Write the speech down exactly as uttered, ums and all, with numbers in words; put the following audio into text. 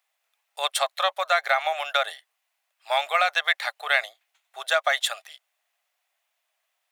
ଓ ଛତ୍ରପଦା ଗ୍ରାମ ମୁଣ୍ଡରେ ମଙ୍ଗଳାଦେବୀ ଠାକୁରାଣୀ ପୂଜା ପାଇଛନ୍ତି।